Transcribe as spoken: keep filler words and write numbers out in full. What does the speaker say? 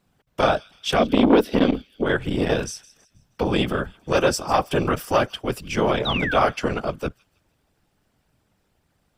but shall be with him where he is. Believer, let us often reflect with joy on the doctrine of the